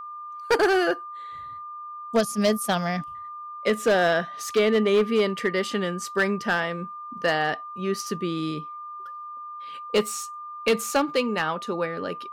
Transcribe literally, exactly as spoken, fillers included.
What's Midsummer? It's a Scandinavian tradition in springtime that used to be... It's it's something now to where, like,